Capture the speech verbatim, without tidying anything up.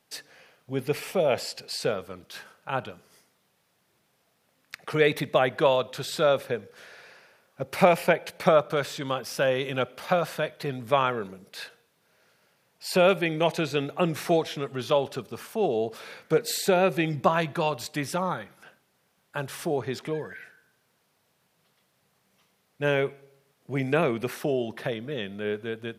with the first servant, Adam, created by God to serve him. A perfect purpose, you might say, in a perfect environment. Serving not as an unfortunate result of the fall, but serving by God's design and for his glory. Now, we know the fall came in. The, the, the,